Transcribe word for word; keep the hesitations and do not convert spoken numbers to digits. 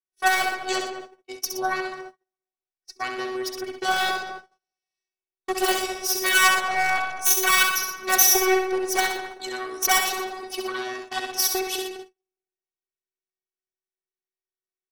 It's one. It's one number's pretty good. Okay, so now it's not necessary, but it's up, you know, it's optional if you want to add a description.